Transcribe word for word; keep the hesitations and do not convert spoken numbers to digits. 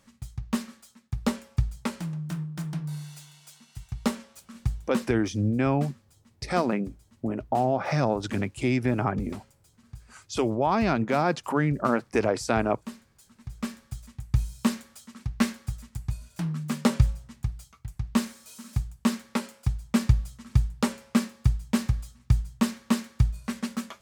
But there's no telling when all hell is going to cave in on you. So why on God's green earth did I sign up?